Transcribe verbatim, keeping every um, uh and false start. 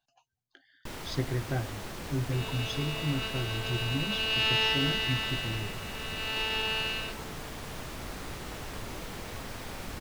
Secretari, el del Consell Comarcal del Gironès o persona constituïda.